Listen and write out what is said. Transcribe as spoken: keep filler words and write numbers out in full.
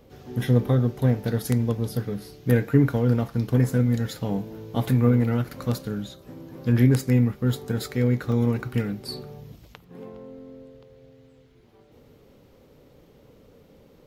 which is a part of the plant that are seen above the surface. They are cream-colored and often twenty centimeters tall, often growing in erect clusters. Their genus name refers to their scaly, collar-like appearance.